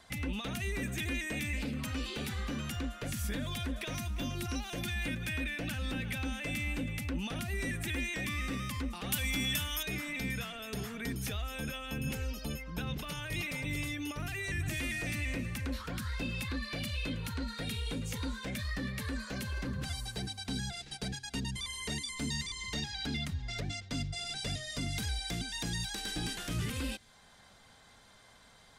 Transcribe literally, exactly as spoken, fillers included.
माई जी सेवा का बोलावे तेरे न लगाई माई जी आई आई राउर चरण दबाई माई जी आई आई माई चरण